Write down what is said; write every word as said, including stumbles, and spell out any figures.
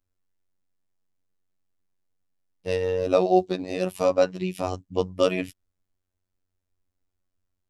إيه لو اوبن اير فبدري فهتبقى الضرير.